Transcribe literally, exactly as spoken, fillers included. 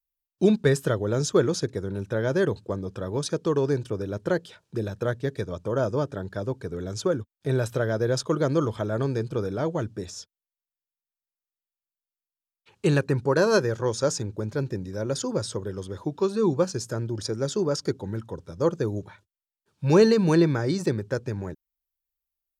Un pez tragó el anzuelo, se quedó en el tragadero. Cuando tragó, se atoró dentro de la tráquea. De la tráquea quedó atorado, atrancado quedó el anzuelo. En las tragaderas colgando lo jalaron dentro del agua al pez. En la temporada de rosas se encuentran tendidas las uvas. Sobre los bejucos de uvas están dulces las uvas que come el cortador de uva. Muele, muele maíz de metate muele.